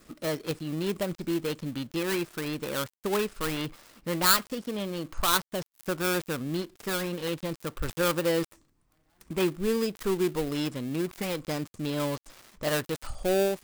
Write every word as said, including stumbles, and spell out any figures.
if you need them to be. They can be dairy-free. They are soy-free. You're not taking any processed sugars or meat-curing agents or preservatives. They really, truly believe in nutrient-dense meals that are just whole